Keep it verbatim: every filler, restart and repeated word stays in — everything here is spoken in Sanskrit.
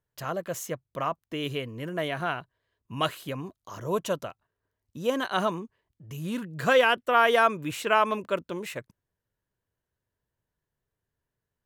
चालकस्य प्राप्तेः निर्णयः मह्यम् अरोचत, येन अहं दीर्घयात्रायां विश्रामं कर्तुं शक्नोमि।